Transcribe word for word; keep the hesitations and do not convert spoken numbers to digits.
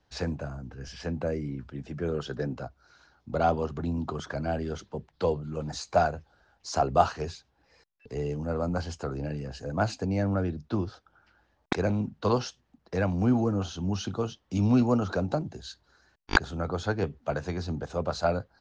sesenta, entre sesenta y principios de los setenta. Bravos, Brincos, Canarios, Pop Top, Lone Star, Salvajes, eh, unas bandas extraordinarias. Además tenían una virtud, que eran todos eran muy buenos músicos y muy buenos cantantes, que es una cosa que parece que se empezó a pasar